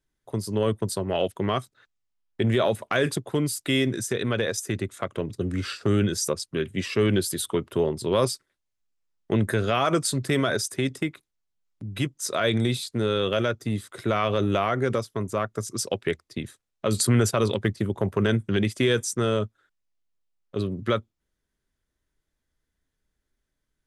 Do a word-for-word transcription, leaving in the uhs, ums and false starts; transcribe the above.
Kunst und Neue Kunst nochmal aufgemacht. Wenn wir auf alte Kunst gehen, ist ja immer der Ästhetikfaktor mit drin. Wie schön ist das Bild? Wie schön ist die Skulptur und sowas? Und gerade zum Thema Ästhetik gibt es eigentlich eine relativ klare Lage, dass man sagt, das ist objektiv. Also zumindest hat es objektive Komponenten. Wenn ich dir jetzt eine, also ein Blatt